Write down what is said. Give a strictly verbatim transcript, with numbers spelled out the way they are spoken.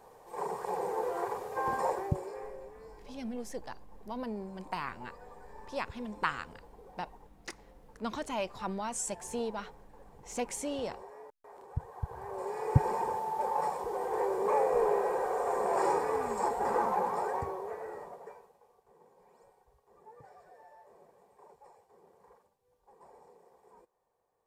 พี่ยังไม่รู้สึกอะว่ามันมันต่างอะพี่อยากให้มันต่างอะแบบน้องเข้าใจความว่าเซ็กซี่ปะเซ็กซี่อะ